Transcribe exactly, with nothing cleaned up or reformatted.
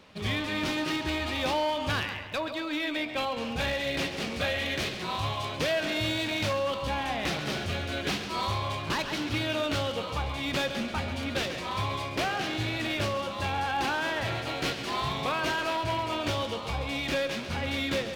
Busy, busy, busy all night. Don't you hear me calling, baby, baby? Well, any old time I can get another baby, baby. Well, any old time, but I don't want another baby, baby.